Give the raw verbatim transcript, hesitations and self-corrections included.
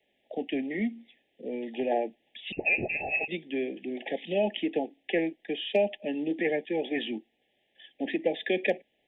compte tenu euh, de la politique de, de Cap Nord, qui est en quelque sorte un opérateur réseau. Donc c'est parce que Cap